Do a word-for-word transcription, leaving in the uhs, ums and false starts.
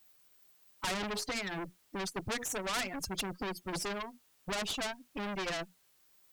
I understand there's the BRICS alliance, which includes Brazil, Russia, India,